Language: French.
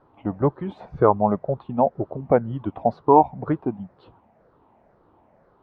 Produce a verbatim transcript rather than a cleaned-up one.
Le blocus fermant le continent aux compagnies de transport britanniques.